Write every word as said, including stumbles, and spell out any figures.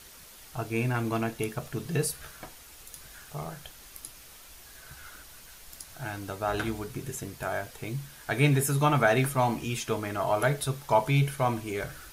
Again, I'm gonna take up to this part, and the value would be this entire thing. Again, this is gonna vary from each domain. All right, so copy it from here.